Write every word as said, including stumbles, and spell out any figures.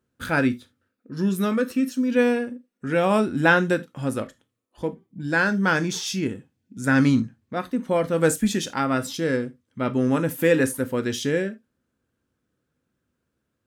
خرید. روزنامه تیتر میره رئال لندد هازارد. خب لند معنیش چیه؟ زمین. وقتی پارت آف اسپیچش عوض شه و به عنوان فعل استفاده شه